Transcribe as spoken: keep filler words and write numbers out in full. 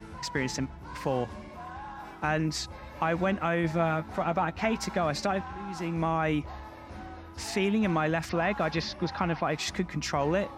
experienced him before. And I went over, for about a K to go, I started losing my feeling in my left leg. I just was kind of like, just couldn't control it.